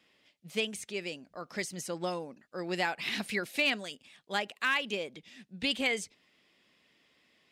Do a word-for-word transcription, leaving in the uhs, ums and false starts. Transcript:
Thanksgiving or Christmas alone or without half your family like I did, because